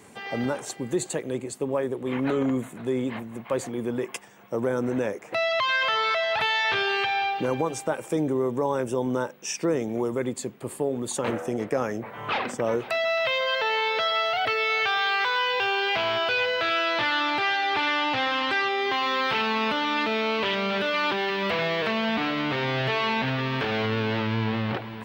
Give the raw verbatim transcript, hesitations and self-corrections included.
And that's, with this technique, it's the way that we move the, the basically the lick around the neck. Now, once that finger arrives on that string, we're ready to perform the same thing again. So...